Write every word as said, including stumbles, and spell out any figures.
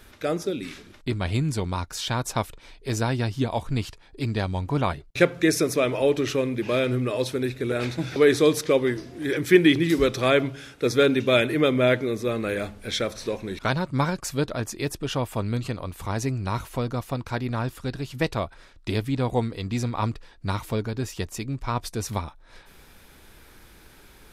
Ganzer Leben. Immerhin, so Marx scherzhaft, er sei ja hier auch nicht in der Mongolei. Ich habe gestern zwar im Auto schon die Bayern-Hymne auswendig gelernt, aber ich soll es, glaube ich, empfinde ich nicht übertreiben. Das werden die Bayern immer merken und sagen, naja, er schafft es doch nicht. Reinhard Marx wird als Erzbischof von München und Freising Nachfolger von Kardinal Friedrich Wetter, der wiederum in diesem Amt Nachfolger des jetzigen Papstes war.